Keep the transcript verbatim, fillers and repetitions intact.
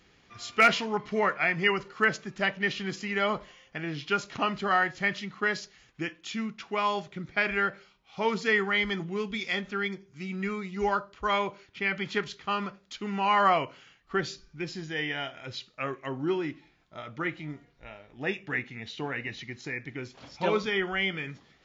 Special report. I am here with Chris, the technician Aceto, and it has just come to our attention, Chris, that two twelve competitor Jose Raymond will be entering the New York Pro Championships come tomorrow. Chris, this is a a, a, a really uh, breaking, uh, late breaking story, I guess you could say, because Still. Jose Raymond